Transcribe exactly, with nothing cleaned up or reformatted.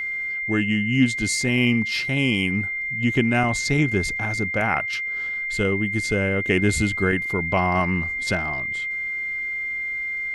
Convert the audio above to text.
where you use the same chain, you can now save this as a batch. So we could say, okay, this is great for bomb sounds.